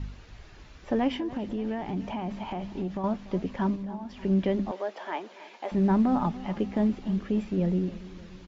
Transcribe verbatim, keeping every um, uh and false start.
Selection criteria and tests have evolved to become more stringent over time as the number of applicants increase yearly.